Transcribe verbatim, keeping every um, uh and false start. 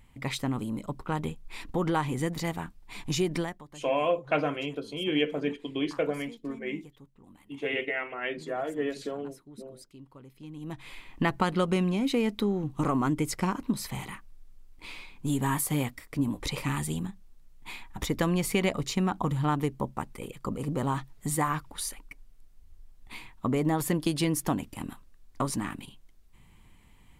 kaštanovými obklady, podlahy ze dřeva, židle... Só casamento, assim, eu ia fazer, tipo, dois casamentos por mês e já ia ganhar mais, já, já ia ser um... um... Napadlo by mě, že je tu romantická atmosféra. Dívá se, jak k němu přicházím a přitom mě sjede očima od hlavy po paty, jako bych byla zákusek. Objednal jsem ti gin s tonikem, oznámí.